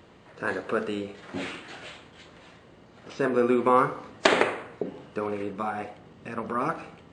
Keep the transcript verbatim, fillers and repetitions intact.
Time to put the assembly lube on, donated by Edelbrock.